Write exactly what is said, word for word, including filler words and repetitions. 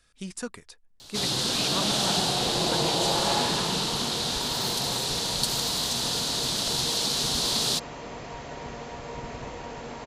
He took it, giving it a sharp